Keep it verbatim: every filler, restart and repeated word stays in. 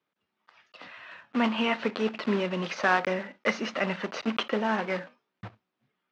Mein Herr vergebt mir, wenn ich sage, es ist eine verzwickte Lage.